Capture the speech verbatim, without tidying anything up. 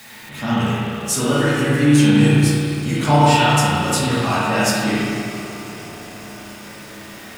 Comedy, celebrity interviews, or news. You call the shots on what's in your podcast queue.